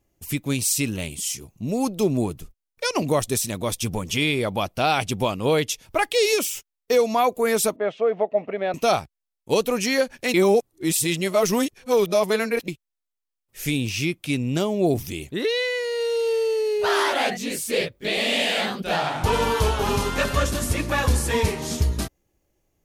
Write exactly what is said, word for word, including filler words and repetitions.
Fico em silêncio, mudo, mudo. Eu não gosto desse negócio de bom dia, boa tarde, boa noite. Pra que isso? Eu mal conheço a pessoa e vou cumprimentar. Outro dia, eu e Cisne Vajui, eu dava ele. Fingi que não ouvi. Ih, para de ser penta! Oh, depois do cinco é o seis.